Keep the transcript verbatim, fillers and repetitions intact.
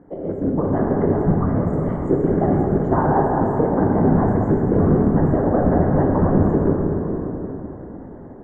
Es importante que las mujeres se sientan escuchadas y sepan que además existe una instancia gubernamental como el Instituto.